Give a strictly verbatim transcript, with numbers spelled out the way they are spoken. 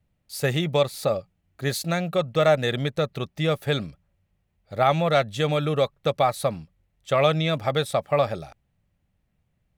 ସେହି ବର୍ଷ କ୍ରିଷ୍ଣାଙ୍କ ଦ୍ୱାରା ନିର୍ମିତ ତୃତୀୟ ଫିଲ୍ମ 'ରାମ ରାଜ୍ୟମଲୁ ରକ୍ତ ପାସମ୍' ଚଳନୀୟ ଭାବେ ସଫଳ ହେଲା ।